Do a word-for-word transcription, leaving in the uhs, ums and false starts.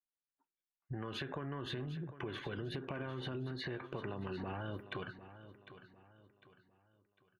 No se conocen, pues fueron separados al nacer por la malvada Dra.